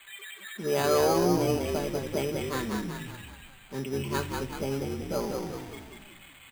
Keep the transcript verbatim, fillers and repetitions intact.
We are all made by the same hand, and we have the same soul.